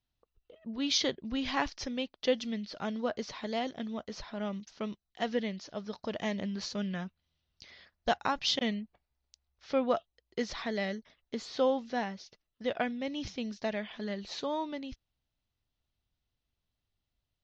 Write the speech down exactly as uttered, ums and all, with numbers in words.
we should we have to make judgments on what is halal and what is haram from evidence of the Quran and the Sunnah. The option for what is halal is so vast. There are many things that are halal, so many